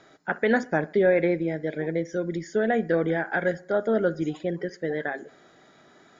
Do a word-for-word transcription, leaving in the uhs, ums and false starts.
Apenas partió Heredia de regreso, Brizuela y Doria arrestó a todos los dirigentes federales.